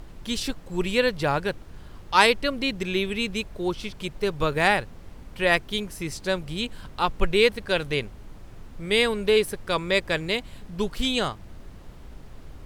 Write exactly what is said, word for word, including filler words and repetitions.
किश courier जागत item दी delivery दी कोशश कीते बगैर ट्रैकिंग सिस्टम गी अपडेट करदे न। में उं'दे इस कम्मै कन्नै दुखी आं।